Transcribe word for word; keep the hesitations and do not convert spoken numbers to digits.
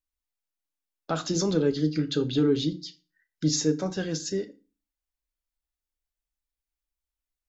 Partisan de l'agriculture biologique, il s'est intéressé